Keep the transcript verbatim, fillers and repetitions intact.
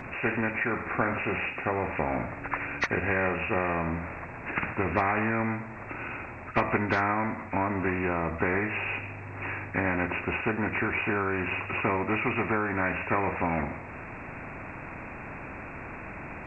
signature Princess telephone. It has um, the volume up and down on the uh, base, and it's the signature series. So this was a very nice telephone.